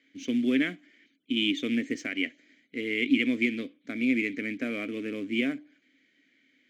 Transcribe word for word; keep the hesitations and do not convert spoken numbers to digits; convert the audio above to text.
son buenas y son necesarias. Eh, iremos viendo también, evidentemente, a lo largo de los días